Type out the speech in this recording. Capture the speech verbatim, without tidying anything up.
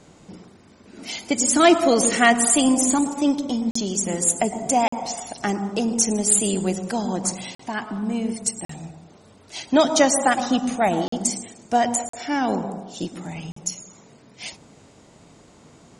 The disciples had seen something in Jesus, a depth and intimacy with God that moved them. Not just that he prayed, but how he prayed.